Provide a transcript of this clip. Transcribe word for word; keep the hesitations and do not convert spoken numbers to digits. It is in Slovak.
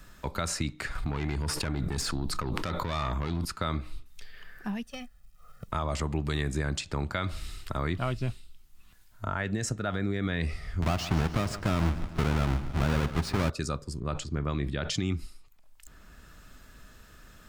Okasík. Mojimi hostiami dnes sú Ľudská Luptáková. Ahoj Ľudská. Ahojte. A váš obľúbenec Janči Tonka. Ahoj. Ahojte. A aj dnes sa teda venujeme vašim otázkam, ktoré nám naďalej posielate, za to, za čo sme veľmi vďační.